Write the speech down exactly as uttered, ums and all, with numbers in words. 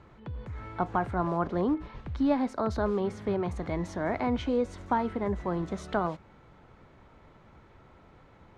Apart from modeling, Kia has also amassed fame as a dancer, and she is five feet and four inches tall.